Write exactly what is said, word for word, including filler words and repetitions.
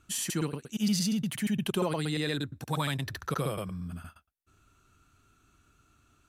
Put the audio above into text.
sur easy tutorial point com.